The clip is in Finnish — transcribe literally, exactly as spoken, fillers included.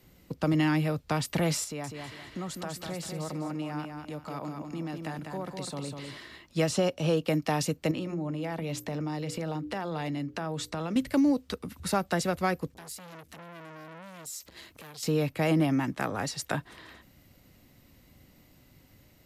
Kuttaminen aiheuttaa stressiä, nostaa stressihormonia, joka on nimeltään kortisoli, ja se heikentää sitten immuunijärjestelmää, eli siellä on tällainen taustalla. Mitkä muut saattaisivat vaikuttaa siihen, että mies kärsii ehkä enemmän tällaisesta